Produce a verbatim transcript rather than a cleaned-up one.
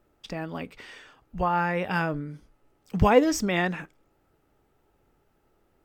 understand like why um why this man